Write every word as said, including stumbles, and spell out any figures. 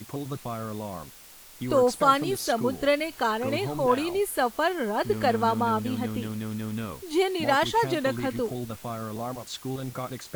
તોફાની સમુદ્રને કારણે હોળીની સફર રદ કરવામાં આવી હતી, જે નિરાશાજનક હતું.